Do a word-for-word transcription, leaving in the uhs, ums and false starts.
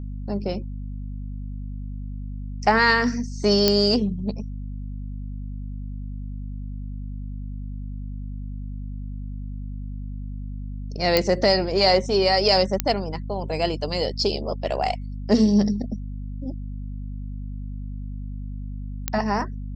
Ok. Ah, sí. Y a veces ter- y a veces, y a y a veces terminas con un regalito medio chimbo, pero bueno. Ajá.